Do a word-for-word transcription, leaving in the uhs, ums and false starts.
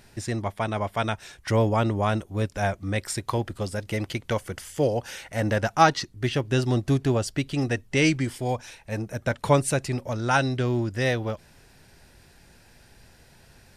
is in Bafana Bafana draw one one with uh, Mexico, because that game kicked off at four, and uh, the Archbishop Desmond Tutu was speaking the day before and at that concert in Orlando there were